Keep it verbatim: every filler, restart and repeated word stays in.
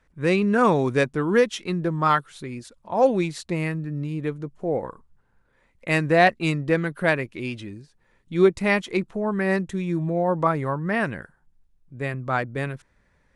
They know that the rich in democracies always stand in need of the poor, and that in democratic ages you attach a poor man to you more by your manner than by benefit.